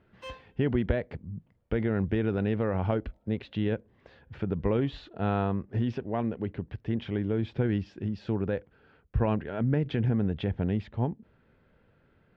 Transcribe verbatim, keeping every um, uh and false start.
He'll be back bigger and better than ever, I hope, next year for the Blues. Um, he's one that we could potentially lose to. He's he's sort of that primed. Imagine him in the Japanese comp.